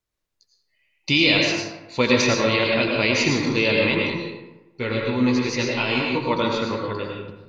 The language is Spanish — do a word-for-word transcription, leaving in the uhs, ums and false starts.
Díaz fue desarrollar al país industrialmente, pero tuvo un especial ahínco por el ferrocarril.